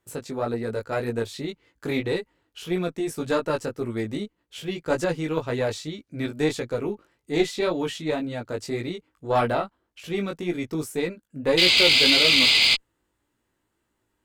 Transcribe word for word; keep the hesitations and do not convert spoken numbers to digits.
ಸಚಿವಾಲಯದ ಕಾರ್ಯದರ್ಶಿ, ಕ್ರೀಡೆ, ಶ್ರೀಮತಿ ಸುಜಾತಾ ಚತುರ್ವೇದಿ, ಶ್ರೀ ಕಜಹಿರೊ ಹಯಾಶಿ, ನಿರ್ದೇಶಕರು, ಏಷ್ಯಾ ಓಷಿಯಾನಿಯಾ ಕಚೇರಿ, ವಾಡಾ, ಶ್ರೀಮತಿ ರಿತು ಸೇನ್, ಡೈರೆಕ್ಟರ್ ಜನರಲ್ ಮತ್ತು